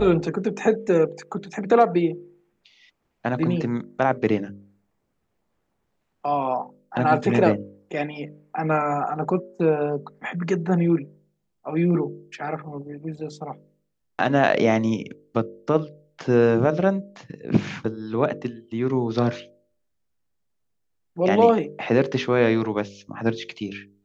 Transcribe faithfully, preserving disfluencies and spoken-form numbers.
انت كنت بتحب كنت بتحب تلعب بايه؟ انا كنت بمين؟ م- بلعب برينا. اه، انا انا على كنت فكره ميداني. يعني انا انا كنت كنت بحب جدا يوري او يورو، مش عارف هما بيقولوا ازاي الصراحه. انا يعني بطلت فالورانت في الوقت اللي يورو ظهر فيه. يعني والله حضرت شوية يورو بس ما حضرتش كتير.